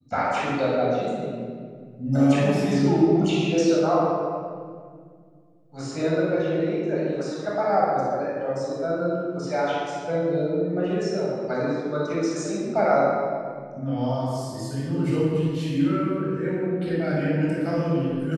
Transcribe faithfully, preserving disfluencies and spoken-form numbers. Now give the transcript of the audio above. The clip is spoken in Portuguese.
tático da, da Disney? É Não, tipo não um sei do piso que. multidirecional. Você anda para a direita e você fica parado, mas para você tá andando, você acha que você está andando em uma direção, mas ele mantém você sempre parado. Nossa, isso aí num jogo de tiro eu queimaria muita caloria, viu?